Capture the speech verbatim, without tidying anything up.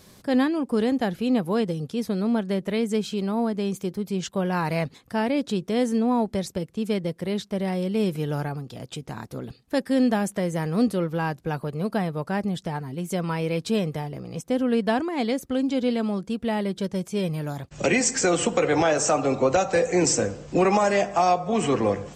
că în anul curent ar fi nevoie de închis un număr de treizeci și nouă de instituții școlare, care, citez, nu au perspective de creștere a elevilor, am încheiat citatul. Făcând astăzi anunțul, Vlad Plahotniuc a evocat niște analize mai recente ale Ministerului, dar mai ales plângerile multiple ale cetățenilor. Risc să o supăr pe Maia Sandu încă o dată, însă, urmare a abuzurilor